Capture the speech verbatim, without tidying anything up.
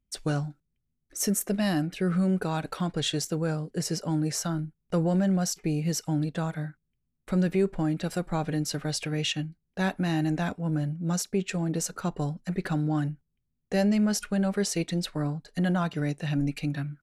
God's will. Since the man through whom God accomplishes the will is his only son, the woman must be his only daughter. From the viewpoint of the providence of restoration, that man and that woman must be joined as a couple and become one. Then they must win over Satan's world and inaugurate the heavenly kingdom.